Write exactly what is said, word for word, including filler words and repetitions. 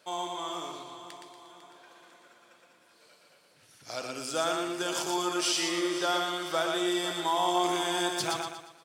فرزند خورشیدم ولی ماه تم